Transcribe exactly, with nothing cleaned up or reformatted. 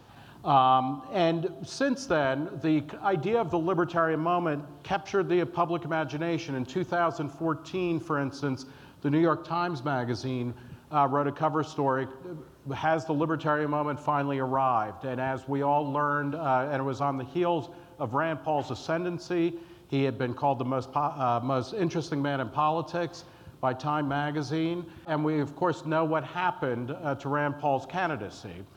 Um, and since then, the idea of the libertarian moment captured the public imagination. In two thousand fourteen, for instance, the New York Times Magazine uh, wrote a cover story, "Has the libertarian moment finally arrived?" And as we all learned, uh, and it was on the heels of Rand Paul's ascendancy, he had been called the most, po uh, most interesting man in politics by Time Magazine. And we, of course, know what happened uh, to Rand Paul's candidacy.